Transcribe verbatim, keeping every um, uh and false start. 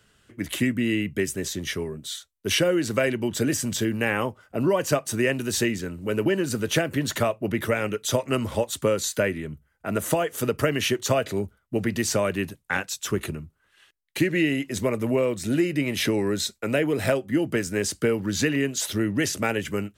with Q B E Business Insurance. The show is available to listen to now and right up to the end of the season, when the winners of the Champions Cup will be crowned at Tottenham Hotspur Stadium and the fight for the Premiership title will be decided at Twickenham. Q B E is one of the world's leading insurers, and they will help your business build resilience through risk management